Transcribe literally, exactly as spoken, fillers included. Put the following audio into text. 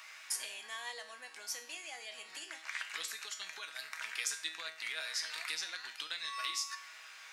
Eh, nada, el amor me produce envidia de Argentina. Los ticos concuerdan en que este tipo de actividades enriquece la cultura en el país.